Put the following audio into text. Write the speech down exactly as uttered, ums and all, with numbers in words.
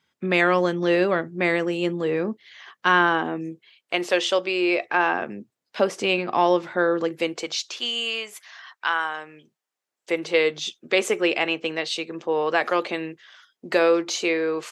Meryl and Lou, or Marilee and Lou. Um, and so she'll be um, posting all of her like vintage teas, um, vintage, basically anything that she can pull. That girl can go to